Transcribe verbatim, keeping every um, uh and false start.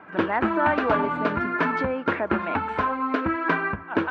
Vanessa, you are listening to D J Kirby Mix.